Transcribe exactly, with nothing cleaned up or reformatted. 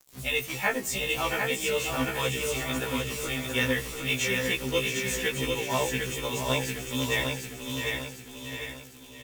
And if you haven't seen any other videos from the budget series that we've been putting together, make sure you take a look at the description below. Those links will be there.